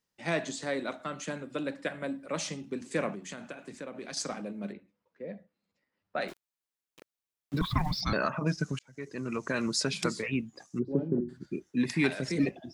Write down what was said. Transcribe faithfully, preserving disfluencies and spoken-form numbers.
هاجس هاي الارقام مشان تضلك تعمل رشنج بالثيرابي مشان تعطي ثيرابي اسرع للمريض. اوكي طيب دكتور بس حضرتك مش حكيت انه لو كان المستشفى بعيد المستشفى اللي فيه الفاسيلتيز